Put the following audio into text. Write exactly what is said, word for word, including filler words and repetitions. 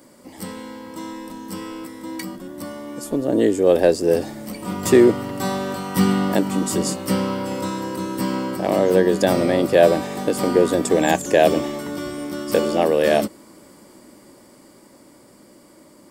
This one's unusual. It has the two entrances. That one over there goes down the main cabin. This one goes into an aft cabin, except it's not really aft.